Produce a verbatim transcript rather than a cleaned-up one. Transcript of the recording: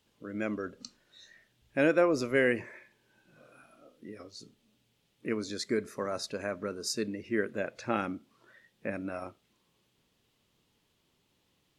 remembered. And that was a very, uh, yeah, it was, it was just good for us to have Brother Sidney here at that time. And uh,